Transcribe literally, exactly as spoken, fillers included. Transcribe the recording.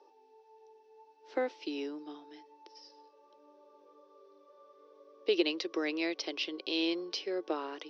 for a few moments. Beginning to bring your attention into your body.